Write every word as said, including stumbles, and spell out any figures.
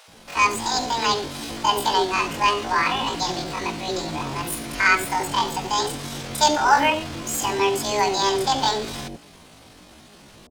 Um, anything like that's going to uh, collect water, again, become a breeding ground. Let's toss those types of things. Tip over, similar to, again, tipping.